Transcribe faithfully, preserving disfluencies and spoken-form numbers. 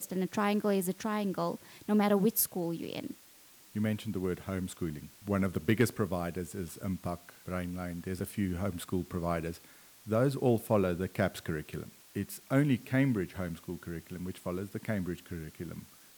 and a triangle is a triangle, no matter which school you're in. You mentioned the word homeschooling. One of the biggest providers is Impact, Brainline. There's a few homeschool providers. Those all follow the CAPS curriculum. It's only Cambridge homeschool curriculum which follows the Cambridge curriculum.